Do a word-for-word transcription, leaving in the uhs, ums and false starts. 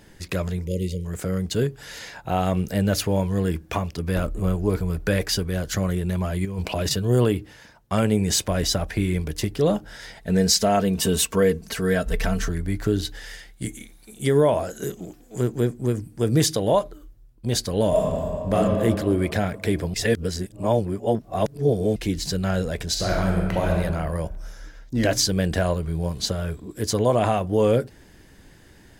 governing bodies I'm referring to, um, and that's why I'm really pumped about uh, working with Bex about trying to get an M O U in place and really owning this space up here in particular, and then starting to spread throughout the country, because you, you're right, we've, we've, we've missed a lot, missed a lot, but equally we can't keep them. We want kids to know that they can stay home and play in the N R L. Yeah. That's the mentality we want. So it's a lot of hard work.